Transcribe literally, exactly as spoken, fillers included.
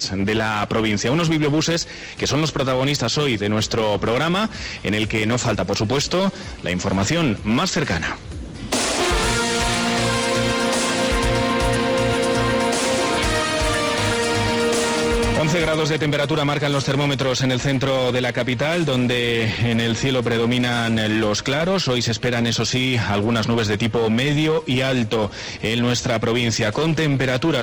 de la provincia. Unos bibliobuses que son los protagonistas hoy de nuestro programa, en el que no falta, por supuesto, la información más cercana. once grados de temperatura marcan los termómetros en el centro de la capital, donde en el cielo predominan los claros. Hoy se esperan, eso sí, algunas nubes de tipo medio y alto en nuestra provincia, con temperaturas